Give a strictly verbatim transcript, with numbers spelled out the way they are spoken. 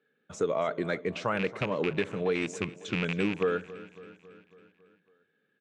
of art, and like and trying to come up with different ways to, to maneuver